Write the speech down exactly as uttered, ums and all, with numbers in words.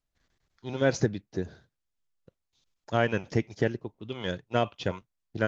Üniversite bitti. Aynen teknikerlik okudum ya. Ne yapacağım?